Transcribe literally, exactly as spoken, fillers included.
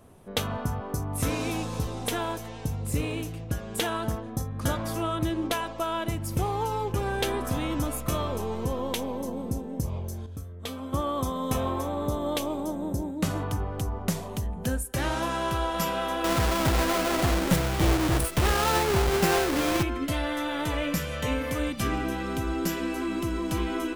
Tick tock, tick tock, clock's running back, but it's forwards we must go. Oh, the stars in the sky will ignite if we do